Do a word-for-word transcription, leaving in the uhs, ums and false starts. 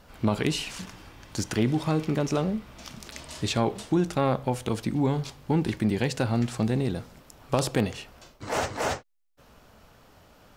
mache ich das Drehbuch halten ganz lange. Ich schaue ultra oft auf die Uhr und ich bin die rechte Hand von der Nele. Was bin ich?